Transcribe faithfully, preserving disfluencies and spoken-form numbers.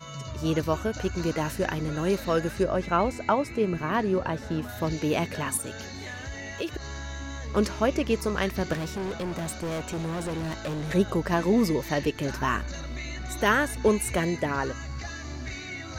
Jede Woche picken wir dafür eine neue Folge für euch raus aus dem Radioarchiv von B R Klassik. Ich Und heute geht es um ein Verbrechen, in das der Tenorsänger Enrico Caruso verwickelt war. Stars und Skandale.